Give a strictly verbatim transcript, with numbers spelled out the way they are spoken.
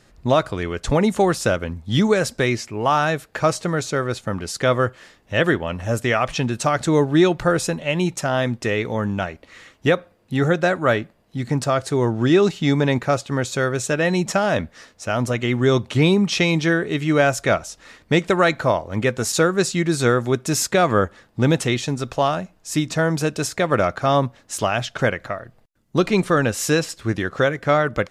Luckily, with twenty-four seven U S-based live customer service from Discover, everyone has the option to talk to a real person anytime, day or night. Yep, you heard that right. You can talk to a real human in customer service at any time. Sounds like a real game changer if you ask us. Make the right call and get the service you deserve with Discover. Limitations apply. See terms at discover.com slash credit card. Looking for an assist with your credit card but